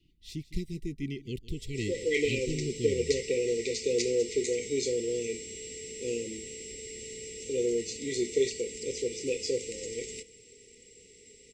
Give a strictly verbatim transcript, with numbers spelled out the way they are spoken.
শিক্ষা খাতে তিনি অর্থ ছাড়ে In other words, using Facebook. That's what it's meant so far, right?